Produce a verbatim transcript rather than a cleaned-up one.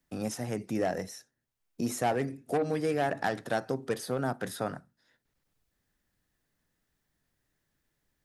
en esas entidades y saben cómo llegar al trato persona a persona.